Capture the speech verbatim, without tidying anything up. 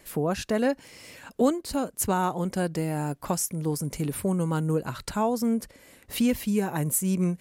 vorstelle. Und zwar unter der kostenlosen Telefonnummer null acht tausend, vier vier eins sieben,